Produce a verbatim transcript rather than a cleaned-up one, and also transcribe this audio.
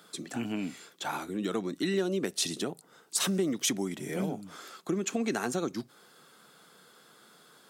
음흠. 자, 그럼 여러분 일 년이 며칠이죠? 삼백육십오 일이에요. 음. 그러면 총기 난사가 육